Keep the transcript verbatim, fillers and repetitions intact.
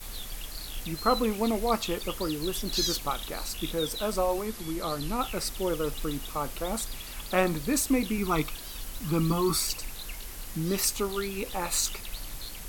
You probably want to watch it before you listen to this podcast, because as always, we are not a spoiler-free podcast, and this may be like the most mystery-esque